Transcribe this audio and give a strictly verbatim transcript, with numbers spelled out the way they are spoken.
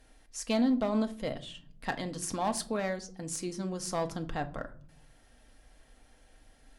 Skin and bone the fish, cut into small squares, and season with salt and pepper.